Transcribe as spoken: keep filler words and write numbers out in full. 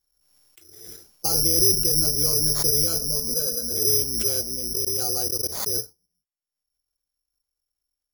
Arferid defnyddio'r mesuriad modfedd yn yr hen drefn imperialaidd o fesur.